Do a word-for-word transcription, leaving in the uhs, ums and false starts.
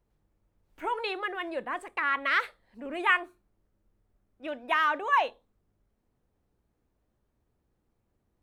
พรุ่งนี้มันวันหยุดราชการนะดูหรือยังหยุดยาวด้วย